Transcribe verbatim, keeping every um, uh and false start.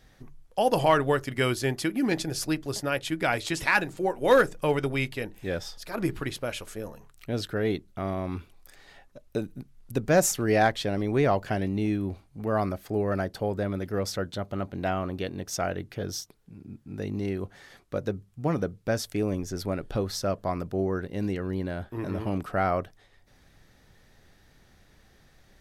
all the hard work that goes into, you mentioned the sleepless nights you guys just had in Fort Worth over the weekend. Yes. It's got to be a pretty special feeling. It was great. Um, the best reaction, I mean, we all kind of knew we're on the floor, and I told them, and the girls started jumping up and down and getting excited because they knew. But the one of the best feelings is when it posts up on the board in the arena mm-hmm. and the home crowd.